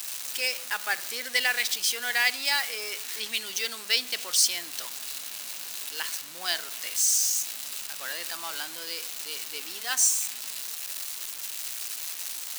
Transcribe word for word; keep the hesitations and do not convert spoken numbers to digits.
que a partir de la restricción horaria eh, disminuyó en un veinte por ciento las muertes. Acuérdate, estamos hablando de, de, de vidas